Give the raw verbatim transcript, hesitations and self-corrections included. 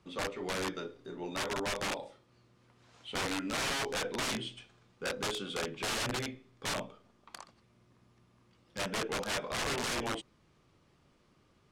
in such a way that it will never rub off. So you know at least that this is a Jandy pump, and it will have other labels